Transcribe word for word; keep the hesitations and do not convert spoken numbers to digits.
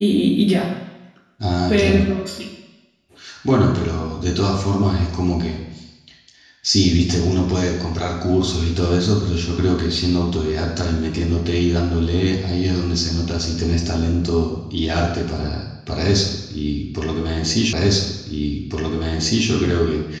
y, y ya. Ah, claro. Pero sí. Bueno, pero de todas formas es como que, sí, viste, uno puede comprar cursos y todo eso, pero yo creo que siendo autodidacta y metiéndote y dándole, ahí es donde se nota si tenés talento y arte para, para eso. Y por lo que me decís, para eso. Y por lo que me decís, yo creo que